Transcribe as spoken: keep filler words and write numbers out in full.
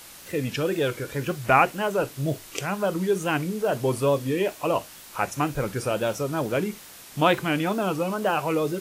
خدیجا رو گرفت. خدیجا بد نزد، محکم و روی زمین زد با زاویه، حالا حتما پنالتی صد درصد نبود، ولی مایک منیان به نظر من در حال حاضر